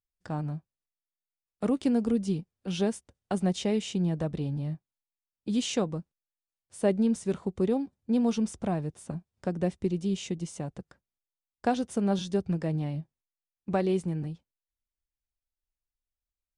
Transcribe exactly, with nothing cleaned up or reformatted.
Кана. Руки на груди – жест, означающий неодобрение. Еще бы. С одним сверхупырем не можем справиться, когда впереди еще десяток. Кажется, нас ждет нагоняй. Болезненный.